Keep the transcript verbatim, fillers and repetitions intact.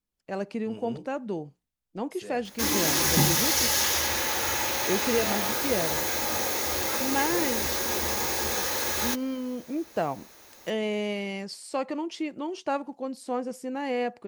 Ela queria um Uhum. computador. Não quis festa de Certo. quinze anos, acredita? Eu queria mais do que ela. Mas, hum, então, eh, só que eu não ti não estava com condições, assim, na época.